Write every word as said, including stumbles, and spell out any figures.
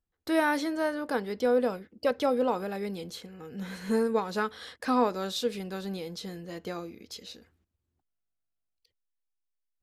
对啊，现在就感觉钓鱼佬钓钓鱼佬越来越年轻了，网上看好多视频都是年轻人在钓鱼，其实。